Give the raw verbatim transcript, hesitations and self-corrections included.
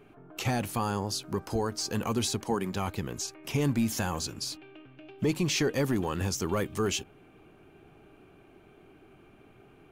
C A D files, reports, and other supporting documents can be thousands. Making sure everyone has the right version